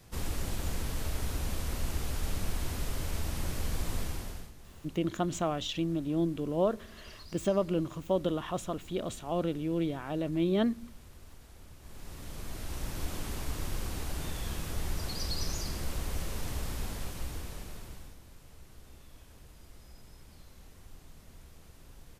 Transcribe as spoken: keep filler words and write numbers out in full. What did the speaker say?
مئتين وخمسة وعشرين مليون دولار بسبب الانخفاض اللي حصل في أسعار اليوريا عالميا.